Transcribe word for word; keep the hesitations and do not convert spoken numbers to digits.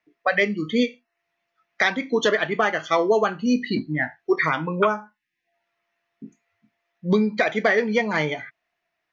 ประเด็นอยู่ที่การที่กูจะไปอธิบายกับเขาว่าวันที่ผิดเนี่ยกูถามมึงว่ามึงจะอธิบายเรื่องนี้ยังไงอ่ะ